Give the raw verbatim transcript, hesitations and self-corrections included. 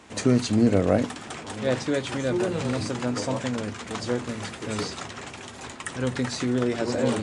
two H Mira, right? Yeah, two H Mira, but he must have done something with, with Zerglings, because I don't think she really has any.